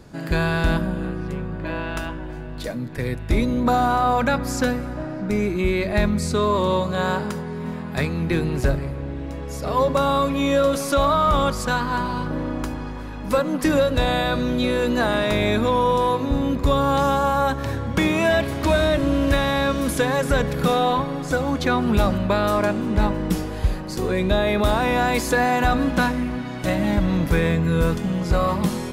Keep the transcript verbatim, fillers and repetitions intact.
Ca chẳng thể tin bao đắp xây bị em xô ngã. Anh đứng dậy sau bao nhiêu xót xa, vẫn thương em như ngày hôm qua. Biết quên em sẽ rất khó, giấu trong lòng bao đắn đau. Rồi ngày mai ai sẽ nắm tay em về ngược gió.